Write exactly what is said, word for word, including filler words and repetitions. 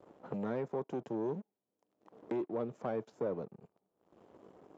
nine four two two, eight one five seven.